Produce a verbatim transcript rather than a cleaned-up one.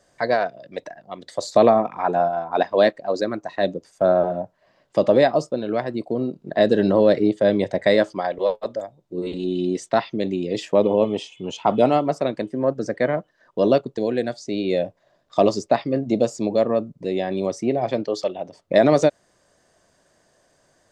حاجه مت... متفصله على على هواك او زي ما انت حابب. ف فطبيعي اصلا الواحد يكون قادر ان هو ايه فاهم يتكيف مع الوضع ويستحمل يعيش في وضع هو مش مش حابه. انا مثلا كان في مواد بذاكرها والله كنت بقول لنفسي آه، خلاص استحمل، دي بس مجرد يعني وسيله عشان توصل لهدفك. يعني انا مثلا